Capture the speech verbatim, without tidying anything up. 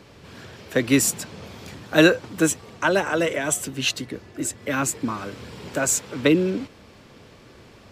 vergisst. Also das aller, allererste Wichtige ist erstmal, dass wenn